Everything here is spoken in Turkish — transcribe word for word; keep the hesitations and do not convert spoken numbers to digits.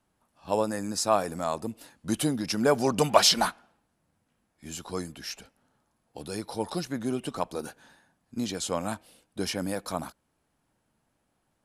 Havanın elini sağ elime aldım. Bütün gücümle vurdum başına. Yüzü koyun düştü. Odayı korkunç bir gürültü kapladı. Nice sonra döşemeye kan aktı.